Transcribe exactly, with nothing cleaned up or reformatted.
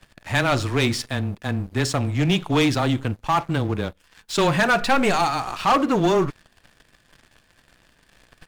Hannah's race, and, and there's some unique ways how you can partner with her. So Hannah, tell me, uh, how did the world